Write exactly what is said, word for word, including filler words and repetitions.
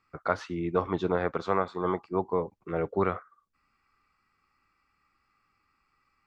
casi dos millones de personas, si no me equivoco, una locura.